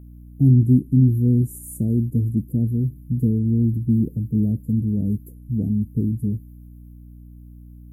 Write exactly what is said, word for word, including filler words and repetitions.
On the inverse side of the cover, there will be a black and white one-pager.